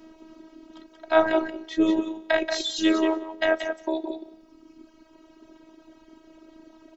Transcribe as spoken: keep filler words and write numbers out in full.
I two X zero F O.